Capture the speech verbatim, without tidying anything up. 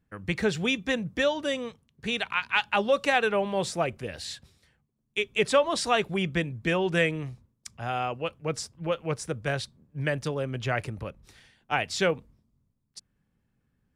because we've been building, Pete, I, I look at it almost like this. It, it's almost like we've been building, uh, what, what's, what, what's the best mental image I can put? All right, so